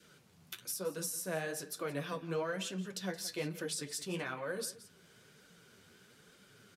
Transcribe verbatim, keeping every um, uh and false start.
So this says it's going to help nourish and protect skin for sixteen hours.